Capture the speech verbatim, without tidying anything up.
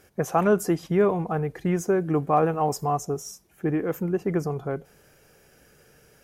Es handelt sich hier um eine Krise globalen Ausmaßes für die öffentliche Gesundheit.